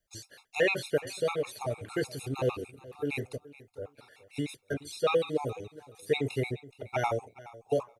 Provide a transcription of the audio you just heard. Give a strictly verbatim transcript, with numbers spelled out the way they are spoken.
illustrates Charles son, Christopher Nolan, a brilliant director. He spent so long thinking about what